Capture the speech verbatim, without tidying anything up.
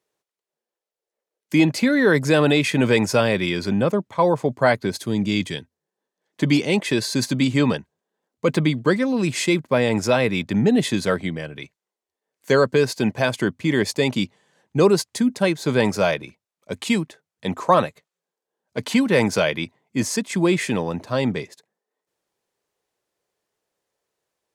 The interior examination of anxiety is another powerful practice to engage in. To be anxious is to be human, but to be regularly shaped by anxiety diminishes our humanity. Therapist and pastor Peter Stanke noticed two types of anxiety, acute and chronic. Acute anxiety is situational and time-based.